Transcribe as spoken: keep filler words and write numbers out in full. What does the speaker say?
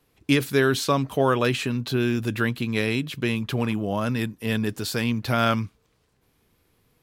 if there's some correlation to the drinking age being twenty-one and, and at the same time